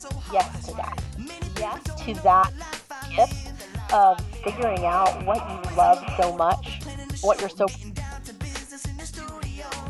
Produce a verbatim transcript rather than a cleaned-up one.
yes to that. Yes to that gift of figuring out what you love so much, what you're so